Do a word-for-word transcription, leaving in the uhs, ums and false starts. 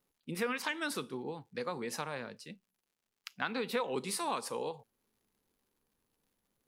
인생을 살면서도 내가 왜 살아야 하지? 난 도대체 어디서 와서